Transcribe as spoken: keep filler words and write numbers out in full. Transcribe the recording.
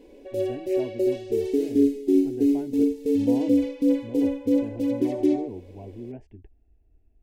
Then shall the gods be afraid, when they find that Mana knoweth that they have made worlds while he rested.